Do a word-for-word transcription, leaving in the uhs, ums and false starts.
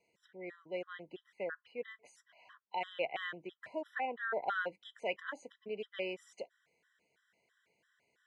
through Leyland Geek Therapeutics. I am the co-founder of Geek Psychosis, a community-based